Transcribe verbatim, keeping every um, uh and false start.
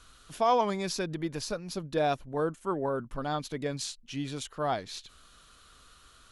The following is said to be the sentence of death, word for word, pronounced against Jesus Christ.